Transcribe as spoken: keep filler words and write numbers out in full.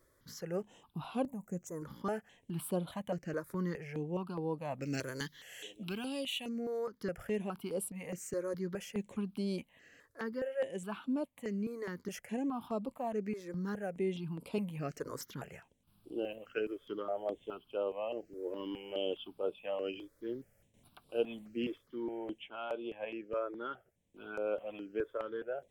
سلو و هر دو کتن خواه لسر خط تلفون جواغا واغا بمرنه. برای شما تبخیر هاتی اس بی اس رادیو بش کردی. اگر زحمت نینه تشکرم آخوا بکار بیج مره بیجی هم کنگی هاتن استرالیا. خیر سلامت سرچاوان و هم سپاسیان وجدتیم. البیست و چاری حیوانه الوی ساله ده